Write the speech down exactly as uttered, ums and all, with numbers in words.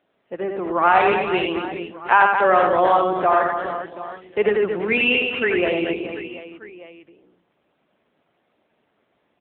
It is rising after a long darkness. It is recreating.